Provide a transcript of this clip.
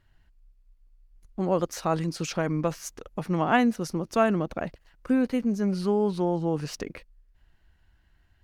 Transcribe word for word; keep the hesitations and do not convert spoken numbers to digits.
um eure Zahl hinzuschreiben. Was ist auf Nummer eins, was ist Nummer zwei, Nummer drei. Prioritäten sind so, so, so wichtig.